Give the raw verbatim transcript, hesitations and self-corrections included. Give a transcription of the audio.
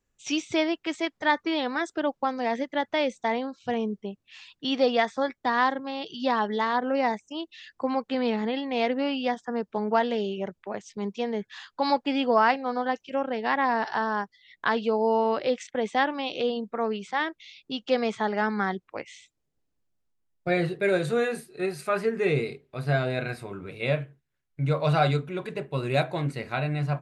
Sí sé de qué se trata y demás, pero cuando ya se trata de estar enfrente y de ya soltarme y hablarlo y así, como que me dan el nervio y hasta me pongo a leer, pues, ¿me entiendes? Como que digo, ay, no, no la quiero regar a, a, a yo expresarme e improvisar y que me salga mal, pues. Pues, pero eso es, es fácil de, o sea, de resolver. Yo, o sea, yo lo que te podría aconsejar en esa